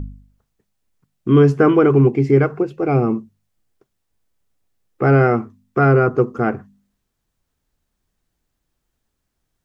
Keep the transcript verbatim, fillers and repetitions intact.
No es tan bueno como quisiera, pues, para, para, para tocar.